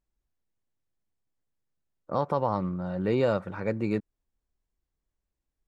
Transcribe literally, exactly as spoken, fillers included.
اه طبعا ليا في الحاجات دي جدا.